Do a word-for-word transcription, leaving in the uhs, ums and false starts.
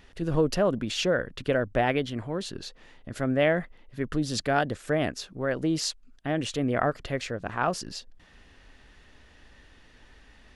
To the hotel, to be sure, to get our baggage and horses, and from there, if it pleases God, to France, where at least I understand the architecture of the houses.